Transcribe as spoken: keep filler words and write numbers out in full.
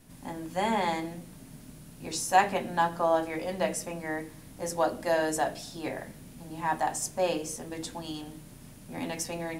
And then your second knuckle of your index finger is what goes up here. And you have that space in between your index finger and